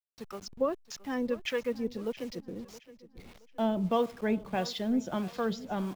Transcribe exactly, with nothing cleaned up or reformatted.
What kind of triggered you to look into this? Uh, both great questions. Um, first, um,